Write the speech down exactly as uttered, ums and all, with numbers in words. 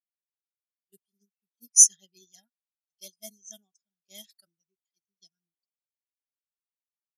L'opinion publique se réveilla, galvanisant l'entrée en guerre comme l'avait prédit Yamamoto.